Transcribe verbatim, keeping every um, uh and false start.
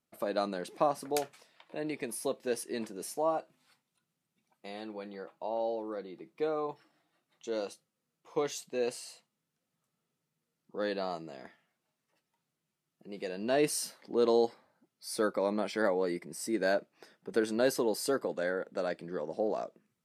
graphite on there as possible. Then you can slip this into the slot, and when you're all ready to go, just push this right on there. And you get a nice little circle. I'm not sure how well you can see that, but there's a nice little circle there that I can drill the hole out.